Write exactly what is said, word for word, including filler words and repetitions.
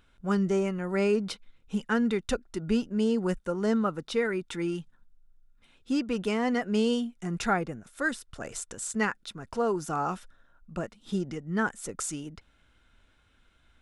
One day in a rage, he undertook to beat me with the limb of a cherry tree. He began at me and tried in the first place to snatch my clothes off, but he did not succeed.